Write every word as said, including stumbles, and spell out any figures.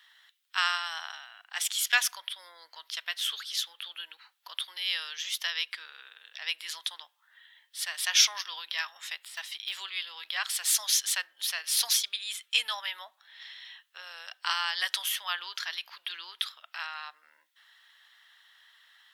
à, à ce qui se passe quand on, quand il n'y a pas de sourds qui sont autour de nous, quand on est euh, juste avec, euh, avec des entendants. Ça, ça change le regard en fait, ça fait évoluer le regard, ça, sens, ça, ça sensibilise énormément euh, à l'attention à l'autre, à l'écoute de l'autre, à,